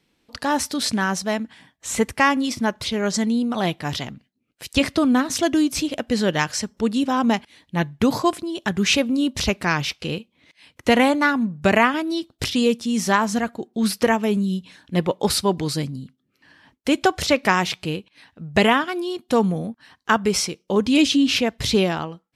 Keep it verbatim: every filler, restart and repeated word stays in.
podcastu s názvem Setkání s nadpřirozeným lékařem. V těchto následujících epizodách se podíváme na duchovní a duševní překážky, které nám brání k přijetí zázraku uzdravení nebo osvobození. Tyto překážky brání tomu, aby si od Ježíše přijal